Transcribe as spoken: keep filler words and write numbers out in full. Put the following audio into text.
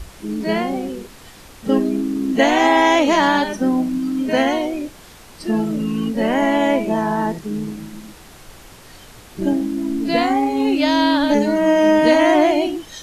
day, tum day, a tum day, tum day, a tum, tum day, a tum day.